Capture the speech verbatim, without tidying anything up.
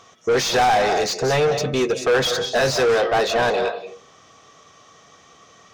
Rashidai is claimed to be the first Azerbaijani